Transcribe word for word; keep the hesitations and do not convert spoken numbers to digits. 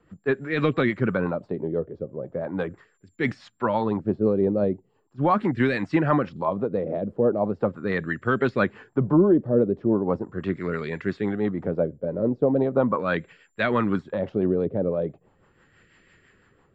it, it looked like it could have been in upstate New York or something like that. And like this big sprawling facility, and like just walking through that and seeing how much love that they had for it and all the stuff that they had repurposed. Like the brewery part of the tour wasn't particularly interesting to me because I've been on so many of them, but like that one was actually really kind of like